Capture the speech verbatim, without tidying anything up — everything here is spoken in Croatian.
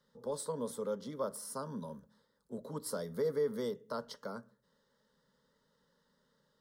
poslovno surađivati sa mnom, ukucaj w w w tačka